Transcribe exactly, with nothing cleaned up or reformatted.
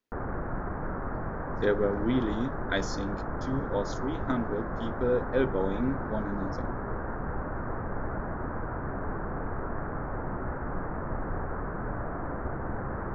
There were really, I think, two or three hundred people elbowing one another.